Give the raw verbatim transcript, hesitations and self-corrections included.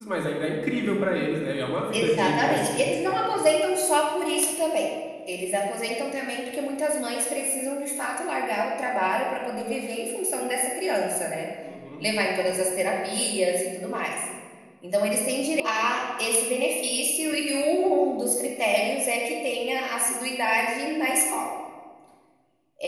mas ainda é incrível para eles, né? É uma vida deles. Exatamente. Eles não aposentam só por isso também. Eles aposentam também porque muitas mães precisam, de fato, largar o trabalho para poder viver em função dessa criança, né? Uhum. Levar em todas as terapias e tudo mais. Então, eles têm direito a esse benefício e um dos critérios é que tenha assiduidade na escola.